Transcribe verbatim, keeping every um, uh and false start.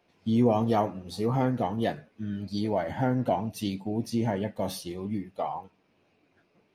以往有唔少香港人誤以為香港自古只係一個小漁港